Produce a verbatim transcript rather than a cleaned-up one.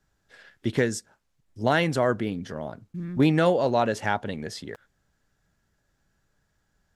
because lines are being drawn. Mm-hmm. We know a lot is happening this year.